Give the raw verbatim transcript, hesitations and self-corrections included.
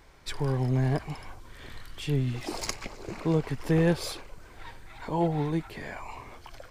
Twirl that. Jeez. Look at this. Holy cow.